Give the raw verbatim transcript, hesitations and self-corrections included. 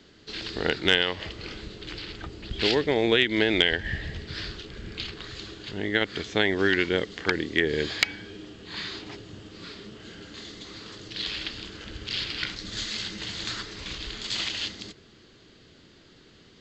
right now. So we're going to leave them in there. I got the thing rooted up pretty good.